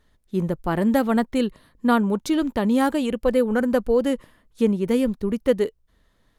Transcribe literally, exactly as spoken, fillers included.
இந்தப் பரந்த வனத்தில் நான் முற்றிலும் தனியாக இருப்பதை உணர்ந்தபோது என் இதயம் துடித்தது.